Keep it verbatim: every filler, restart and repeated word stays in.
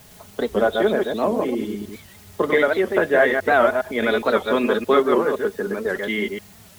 preparaciones, ¿no? Y porque la fiesta ya está y en el corazón del pueblo, especialmente aquí